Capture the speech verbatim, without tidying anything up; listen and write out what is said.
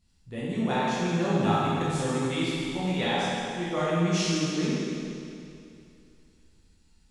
Then you actually know nothing concerning these people? He asked, regarding me shrewdly.